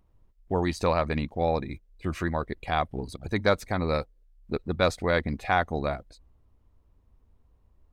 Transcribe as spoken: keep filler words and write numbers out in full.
where we still have inequality through free market capitalism. I think that's kind of the, the, the best way I can tackle that.